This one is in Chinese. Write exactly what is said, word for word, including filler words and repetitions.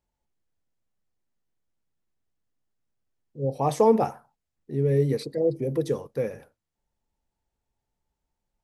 我滑双吧，因为也是刚学不久，对。